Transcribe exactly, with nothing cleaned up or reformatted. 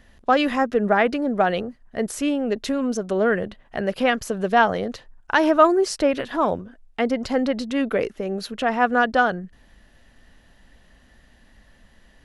While you have been riding and running, and seeing the tombs of the learned, and the camps of the valiant, I have only stayed at home, and intended to do great things which I have not done.